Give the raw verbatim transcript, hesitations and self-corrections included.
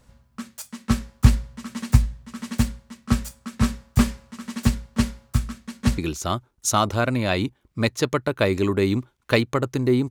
ചികിത്സ സാധാരണയായി മെച്ചപ്പെട്ട കൈകളുടെയും കൈപ്പടത്തിന്റെയും